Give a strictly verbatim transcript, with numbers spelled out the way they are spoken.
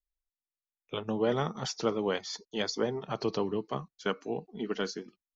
La novel·la es tradueix i es ven a tot Europa, Japó i Brasil.